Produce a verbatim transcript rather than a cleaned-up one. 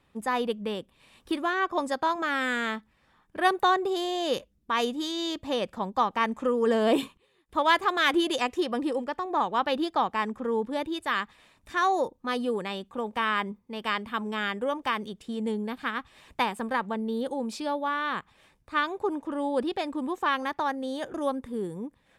ใจเด็กๆคิดว่าคงจะต้องมาเริ่มต้นที่ไปที่เพจของก่อการครูเลยเพราะว่าถ้ามาที่ The Active บางทีอุ้มก็ต้องบอกว่าไปที่ก่อการครูเพื่อที่จะเข้ามาอยู่ในโครงการในการทำงานร่วมกันอีกทีนึงนะคะแต่สำหรับวันนี้อุ้มเชื่อว่าทั้งคุณครูที่เป็นคุณผู้ฟังนะตอนนี้รวมถึง